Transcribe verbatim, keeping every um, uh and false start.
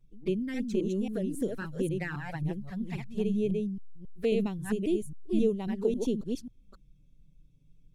đến nay chủ yếu vẫn dựa vào biển đảo và những thắng cảnh thiên nhiên. Về mảng di tích, nhiều lắm cũng chỉ